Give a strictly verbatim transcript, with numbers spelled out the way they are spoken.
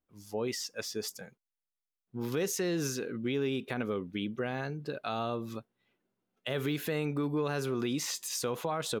voice assistant. This is really kind of a rebrand of everything Google has released so far. So